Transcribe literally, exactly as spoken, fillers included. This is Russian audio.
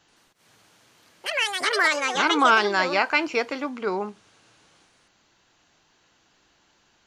Нормально, я конфеты люблю.